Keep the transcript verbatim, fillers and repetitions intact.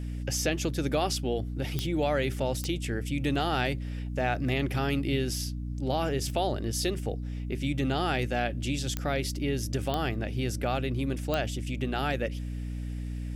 essential to the gospel that you are a false teacher. If you deny that mankind is law is fallen, is sinful, if you deny that Jesus Christ is divine, that he is God in human flesh, if you deny that